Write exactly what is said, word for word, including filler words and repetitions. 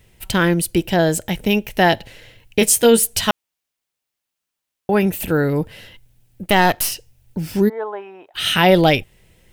times because I think that it's those times going through that really highlight